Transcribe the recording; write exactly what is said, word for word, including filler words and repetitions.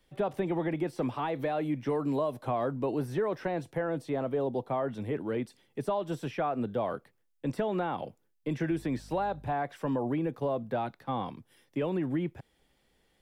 Up thinking we're going to get some high-value Jordan Love card, but with zero transparency on available cards and hit rates, it's all just a shot in the dark. Until now, introducing slab packs from arena club dot com. The only repack